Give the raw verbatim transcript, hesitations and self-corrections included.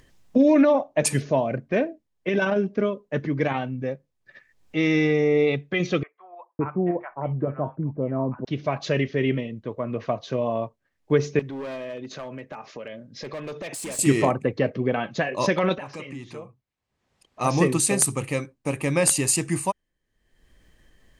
Uno è più forte e l'altro è più grande. E penso che tu, che tu abbia capito, no, a chi faccia riferimento quando faccio queste due, diciamo, metafore. Secondo te chi è più Sì, forte e chi è più grande? Cioè, ho, secondo te ha ho capito. senso? Ha Ha molto senso senso? perché, perché Messi è sia più forte